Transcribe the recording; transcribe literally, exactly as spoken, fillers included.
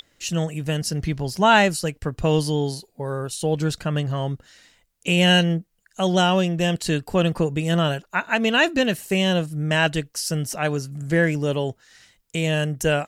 events in people's lives, like proposals or soldiers coming home, and allowing them to quote unquote be in on it. I, I mean, I've been a fan of magic since I was very little, and uh,